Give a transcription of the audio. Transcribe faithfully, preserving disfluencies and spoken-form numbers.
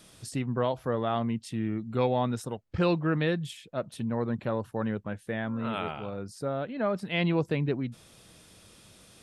Stephen Brault, for allowing me to go on this little pilgrimage up to Northern California with my family. Ah. It was, uh, you know, it's an annual thing that we